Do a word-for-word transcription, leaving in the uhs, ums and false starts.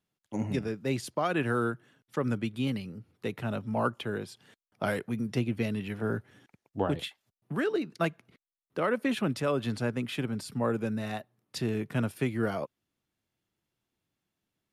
Mm-hmm. Yeah, they, they spotted her from the beginning. They kind of marked her as, all right, we can take advantage of her. Right. Which really, like, the artificial intelligence, I think, should have been smarter than that to kind of figure out